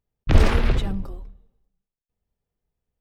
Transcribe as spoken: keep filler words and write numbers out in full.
Jungle.